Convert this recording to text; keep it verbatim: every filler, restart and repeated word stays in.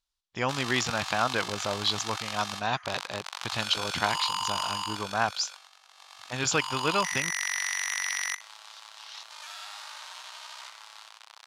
The only reason I found it was I was just looking on the map at, at potential attractions on, on Google Maps. And just like the little thing.